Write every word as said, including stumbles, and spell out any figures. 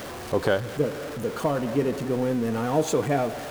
Okay. The, the car to get it to go in. Then I also have